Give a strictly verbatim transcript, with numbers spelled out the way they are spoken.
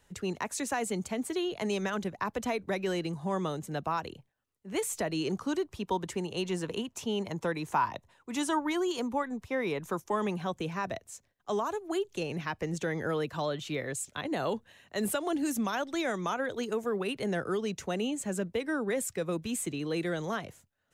between exercise intensity and the amount of appetite-regulating hormones in the body. This study included people between the ages of eighteen and thirty-five, which is a really important period for forming healthy habits. A lot of weight gain happens during early college years, I know, and someone who's mildly or moderately overweight in their early twenties has a bigger risk of obesity later in life.